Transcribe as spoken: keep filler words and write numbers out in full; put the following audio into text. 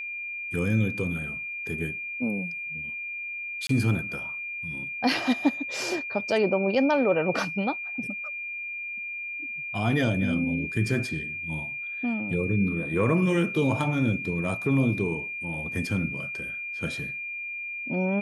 여행을 떠나요. 되게 음. 어, 신선했다. 어. 갑자기 너무 옛날 노래로 갔나? 아니야, 아니야. 뭐, 음, 괜찮지. 어. 음. 여름 노래. 여름 노래 또 하면은 또 락클롤도 어, 괜찮은 것 같아. 사실. 음.